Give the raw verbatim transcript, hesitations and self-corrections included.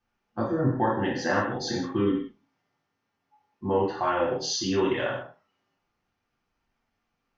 Other important examples include motile cilia.